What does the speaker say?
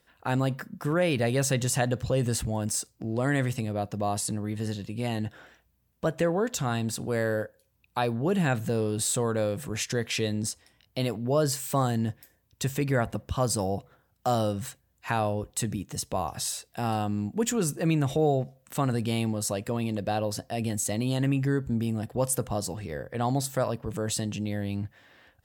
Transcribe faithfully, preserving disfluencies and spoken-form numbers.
I'm like, great, I guess I just had to play this once, learn everything about the boss, and revisit it again. But there were times where I would have those sort of restrictions, and it was fun to figure out the puzzle of how to beat this boss, um, which was, I mean, the whole fun of the game was like going into battles against any enemy group and being like, what's the puzzle here? It almost felt like reverse engineering